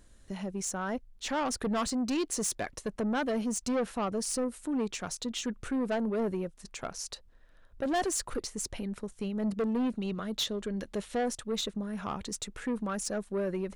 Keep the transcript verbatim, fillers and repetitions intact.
The heavy sigh. Charles could not indeed suspect that the mother his dear father so fully trusted should prove unworthy of the trust. But let us quit this painful theme, and believe me, my children, that the first wish of my heart is to prove myself worthy of